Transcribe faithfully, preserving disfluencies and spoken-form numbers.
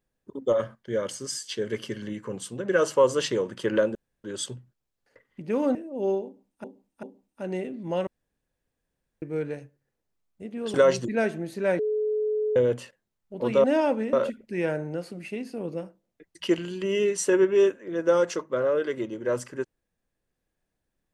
Bu da duyarsız çevre kirliliği konusunda biraz fazla şey oldu. Kirlendi diyorsun. Bir de o, o hani Marmara böyle ne diyorlar? Plaj. Müsilaj, müsilaj. Evet. O da O da yine abi çıktı yani. Nasıl bir şeyse o da. kirliliği sebebi ve daha çok bana öyle geliyor. Biraz küresel